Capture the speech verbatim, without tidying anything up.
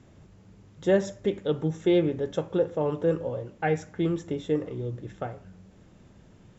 just pick a buffet with a chocolate fountain or an ice cream station and you'll be fine